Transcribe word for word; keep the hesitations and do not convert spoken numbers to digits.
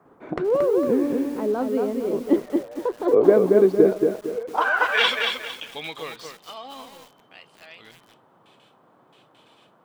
I love the ending. Oh, we haven't finished yet. One more chorus. Oh.